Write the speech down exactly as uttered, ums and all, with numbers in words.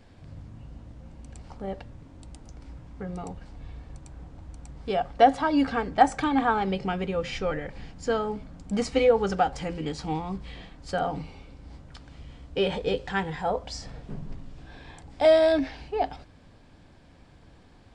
clip, remove. Yeah, that's how you kind that's kind of how I make my videos shorter. So this video was about ten minutes long, so it, it kind of helps. And yeah.